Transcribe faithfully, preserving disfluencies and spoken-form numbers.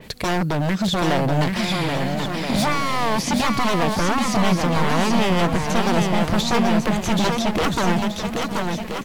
cœur de Marjolaine. Je... C'est bientôt les vacances, c'est bientôt Noël, et à partir de la semaine prochaine, une partie de l'équipe